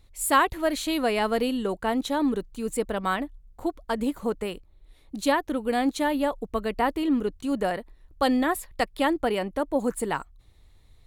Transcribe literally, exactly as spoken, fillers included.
साठ वर्षे वयावरील लोकांच्या मृत्यूचे प्रमाण खूप अधिक होते, ज्यात रुग्णांच्या या उपगटातील मृत्यूदर पन्नास टक्क्यांपर्यंत पोहोचला.